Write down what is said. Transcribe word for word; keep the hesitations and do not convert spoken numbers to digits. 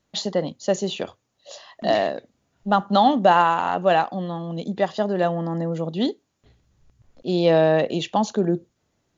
cette année, ça c'est sûr. Euh, maintenant, bah voilà, on, en, on est hyper fiers de là où on en est aujourd'hui. Et, euh, et je pense que le